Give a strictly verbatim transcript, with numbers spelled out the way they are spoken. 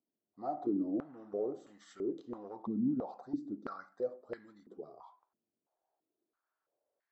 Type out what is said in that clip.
Maintenant, nombreux sont ceux qui ont reconnu leur triste caractère prémonitoire.